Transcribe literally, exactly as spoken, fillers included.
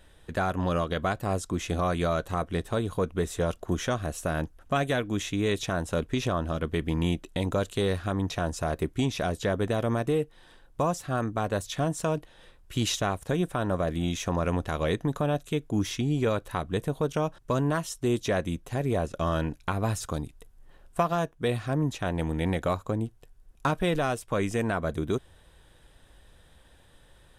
در مراقبت از گوشی‌ها یا تبلت‌های خود بسیار کوشا هستند و اگر گوشی چند سال پیش آنها را ببینید انگار که همین چند ساعت پیش از جعبه در آمده، باز هم بعد از چند سال پیشرفت‌های فناوری شما را متقاعد می‌کند که گوشی یا تبلت خود را با نسل جدیدتری از آن عوض کنید. فقط به همین چند نمونه نگاه کنید. اپل از پاییز نود و دو